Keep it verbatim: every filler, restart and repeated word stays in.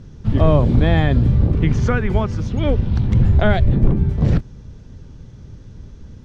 Oh man, he said he wants to swoop. All right.